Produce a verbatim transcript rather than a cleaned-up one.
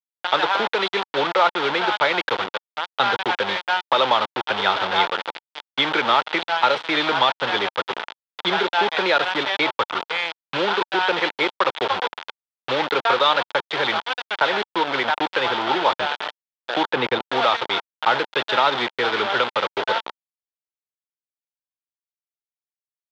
அந்த கூட்டணியில் ஒன்றாக இணைந்து பயணிக்க வேண்டும். அந்த கூட்டணி பலமான கூட்டணியாக அமைய வேண்டும். இன்று நாட்டில் அரசியலிலும் மாற்றங்கள் ஏற்பட்டது. இன்று கூட்டணி அரசியல் ஏற்பட்டுள்ளது. மூன்று கூட்டணிகள் ஏற்பட போகின்றன. மூன்று பிரதான கட்சிகளின் தலைமைத்துவங்களின் கூட்டணிகள் உருவாகின்றன. கூட்டணிகள் ஊடாகவே அடுத்த ஜனாதிபதி தேர்தலும் இடம்பெற போகிறது.